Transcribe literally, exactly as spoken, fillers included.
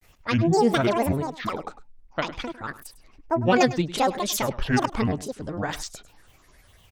I knew that it was only a joke, cried Pencroft, but one of the joke is so pay the penalty for the rest.